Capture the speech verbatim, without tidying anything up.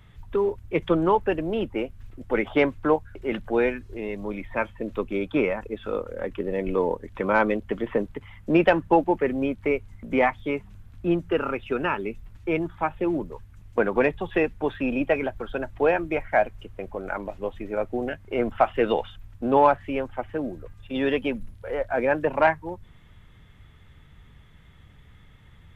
Esto, esto no permite, por ejemplo, el poder eh, movilizarse en toque de queda, eso hay que tenerlo extremadamente presente, ni tampoco permite viajes interregionales en fase uno. Bueno, con esto se posibilita que las personas puedan viajar, que estén con ambas dosis de vacuna, en fase dos, no así en fase uno. Sí, yo diría que eh, a grandes rasgos